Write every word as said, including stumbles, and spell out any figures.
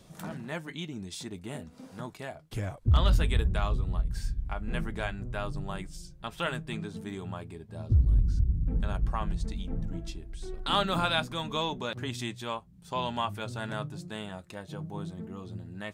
I'm never eating this shit again. No cap. Cap. Unless I get a thousand likes. I've never gotten a thousand likes. I'm starting to think this video might get a thousand likes. And I promise to eat three chips. So I don't know how that's gonna go, but appreciate y'all. Solo Mafia signing out this thing. I'll catch y'all boys and girls in the next